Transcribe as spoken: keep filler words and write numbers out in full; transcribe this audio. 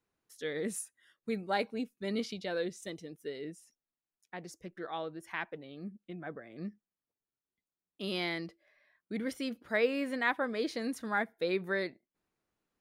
we'd likely finish each other's sentences. I just picture all of this happening in my brain. And we'd receive praise and affirmations from our favorite